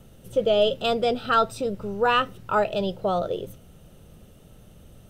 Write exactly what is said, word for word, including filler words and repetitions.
today, and then how to graph our inequalities.